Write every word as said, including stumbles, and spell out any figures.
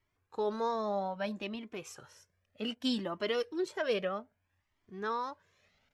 como veinte mil pesos el kilo, pero un llavero no